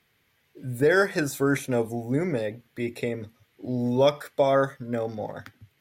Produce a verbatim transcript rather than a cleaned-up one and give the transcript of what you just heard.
There his version of Lumig became Lukbar no more.